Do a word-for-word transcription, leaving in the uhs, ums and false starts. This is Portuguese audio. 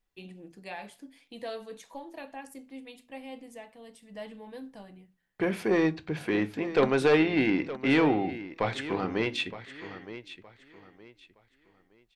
de muito gasto, então eu vou te contratar simplesmente para realizar aquela atividade momentânea. Perfeito, perfeito. Então, mas aí eu, particularmente,